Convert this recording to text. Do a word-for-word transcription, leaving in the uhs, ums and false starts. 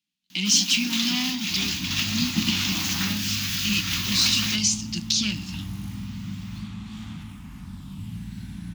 Elle est située au nord de Dnipropetrovsk et au sud-est de Kiev.